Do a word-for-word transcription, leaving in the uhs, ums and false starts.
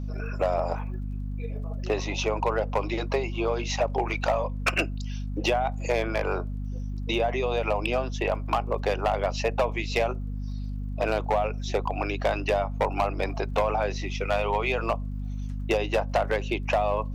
la decisión correspondiente y hoy se ha publicado ya en el Diario de la Unión, se llama lo que es la Gaceta Oficial, en el cual se comunican ya formalmente todas las decisiones del gobierno y ahí ya está registrado